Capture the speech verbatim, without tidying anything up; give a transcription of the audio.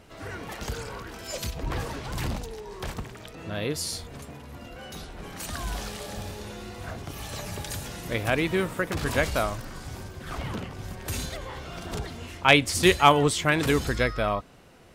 Nice. Wait, how do you do a freaking projectile? I, I was trying to do a projectile.